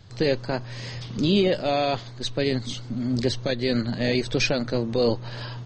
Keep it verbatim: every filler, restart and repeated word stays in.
И господин, господин Евтушенков был